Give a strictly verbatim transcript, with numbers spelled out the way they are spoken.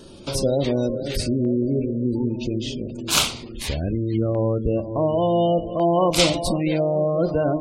طرف تیر میکشه فریاد آب آب تو یادم